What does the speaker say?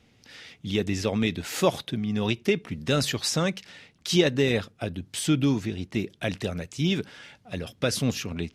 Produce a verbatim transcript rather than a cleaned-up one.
Il y a désormais de fortes minorités, plus d'un sur cinq, qui adhèrent à de pseudo-vérités alternatives. Alors passons sur les